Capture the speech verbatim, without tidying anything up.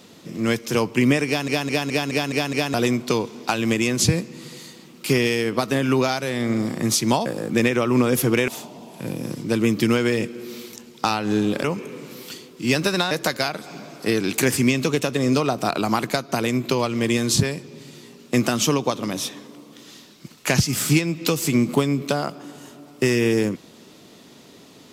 Nuestro primer gan, gan, gan, gan, gan, gan, gan, talento almeriense que va a tener lugar en, en Simó, de enero al uno de febrero, eh, del veintinueve al... Y antes de nada destacar el crecimiento que está teniendo la, la marca Talento Almeriense en tan solo cuatro meses. Casi ciento cincuenta... Eh,